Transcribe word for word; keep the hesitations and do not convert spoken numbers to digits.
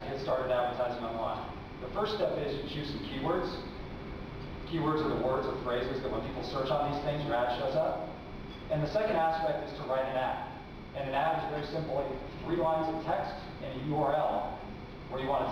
get started advertising online. The first step is you choose some keywords. Keywords are the words or phrases that when people search on these things, your ad shows up. And the second aspect is to write an ad. And an ad is very simple, three lines of text and a U R L where you want to